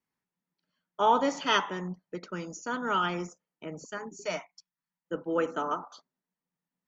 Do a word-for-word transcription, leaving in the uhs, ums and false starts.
All this happened between sunrise and sunset, the boy thought.